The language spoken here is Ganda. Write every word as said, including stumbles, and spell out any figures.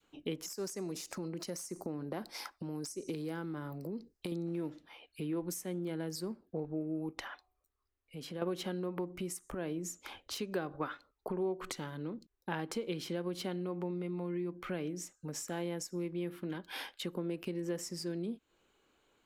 ekisoose mu kitundu kya Sikonda mu nsi ey'amangu ennyo ey'obusannyalazo obuwuuta. Ekirabo kya Nobel Peace Prize kigabwa ku Lwokutaano ate ekirabo kya Nobel Memorial Prize mu ssaayansi w'ebyenfuna kikomekkereza sizoni